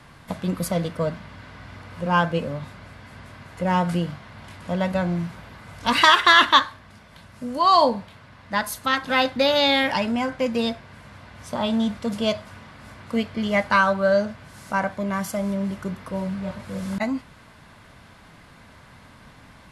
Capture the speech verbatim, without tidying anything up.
Ating ko sa likod. Grabe, oh. Grabe. Talagang, wow! That's fat right there. I melted it. So, I need to get quickly a towel para punasan yung likod ko. Yan.